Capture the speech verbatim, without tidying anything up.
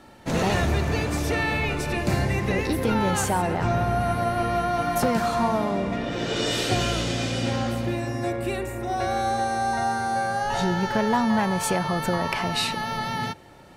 有一点点笑量，最后以一个浪漫的邂逅作为开始。